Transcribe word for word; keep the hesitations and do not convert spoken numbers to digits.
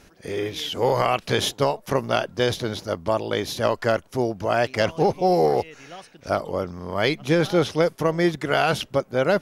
It's so hard to stop from that distance, the Burley Selkirk full back, and oh, that one might just have slipped from his grasp, but the ref